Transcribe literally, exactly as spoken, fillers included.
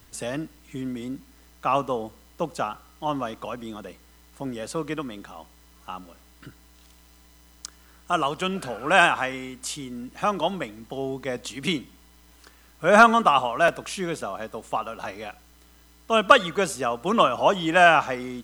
醒、勸勉、教導、督責、安慰、改變我哋。奉耶穌基督名求，阿門。阿劉進圖咧係前香港明報嘅主編，佢喺香港大學咧讀書嘅時候係讀法律系嘅。當佢畢業嘅時候，本來可以咧係